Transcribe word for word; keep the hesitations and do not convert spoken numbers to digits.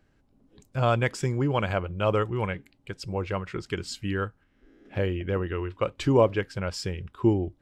Uh, next thing, we want to have another, we want to get some more geometry. Let's get a sphere. Hey, there we go. We've got two objects in our scene. Cool.